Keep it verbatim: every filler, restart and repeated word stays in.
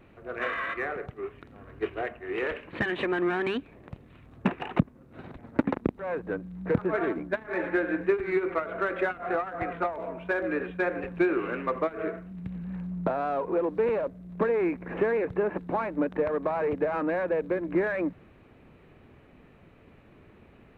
I gotta have some galley proofs, you know, when I get back here, yes? Senator Mulroney? President, good to see you. What damage does it do you if I stretch out to Arkansas from seventy to seventy-two in my budget? Uh, it'll be a pretty serious disappointment to everybody down there. They've been gearing